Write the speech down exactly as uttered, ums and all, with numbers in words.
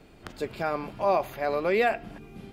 to come off. Hallelujah.